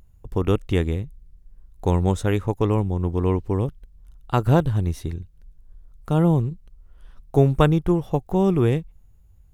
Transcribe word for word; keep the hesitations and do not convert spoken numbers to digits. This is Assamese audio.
পদত্যাগে কৰ্মচাৰীসকলৰ মনোবলৰ ওপৰত আঘাত হানিছিল কাৰণ কোম্পানীটোৰ সকলোৱে